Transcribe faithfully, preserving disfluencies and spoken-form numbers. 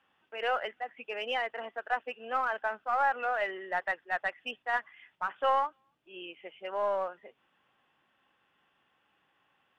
pero el taxi que venía detrás de esa Traffic no alcanzó a verlo, el, la, la taxista pasó y se llevó... Se,